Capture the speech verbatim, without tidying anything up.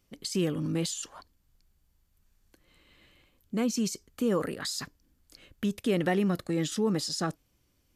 sielun messua. Näin siis teoriassa. Pitkien välimatkojen Suomessa saattaa